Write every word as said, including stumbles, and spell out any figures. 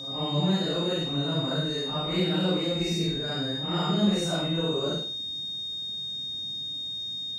அவன் முன்னாடி இந்த லவ் மேரேஜ் பண்ணலாம் மறந்து அப்படியே நல்லபடியாக பேசிக்கிட்டு இருக்காங்க. ஆனால் அண்ணன் மேசா அப்படின்ற ஒருவர்